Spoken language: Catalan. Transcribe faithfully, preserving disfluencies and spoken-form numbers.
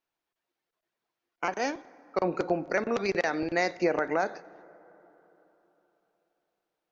Ara, com que comprem l'aviram net i arreglat.